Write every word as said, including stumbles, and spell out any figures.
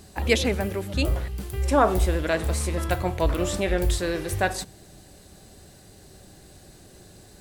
pieszej wędrówki. Chciałabym się wybrać właściwie w taką podróż. Nie wiem, czy wystarczy